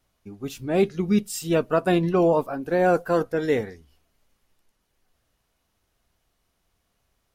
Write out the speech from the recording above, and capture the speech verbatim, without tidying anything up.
which made Luigi a brother-in-law of Andrea Cardarelli.